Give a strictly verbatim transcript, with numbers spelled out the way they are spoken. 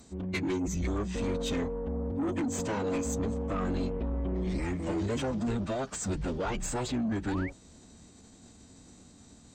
It means your future. Morgan Stanley Smith Barney. The little blue box with the white satin ribbon.